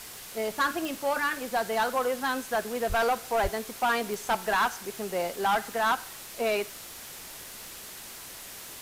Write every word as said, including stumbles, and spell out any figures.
Uh, something important is that the algorithms that we developed for identifying these subgraphs between the large graph uh,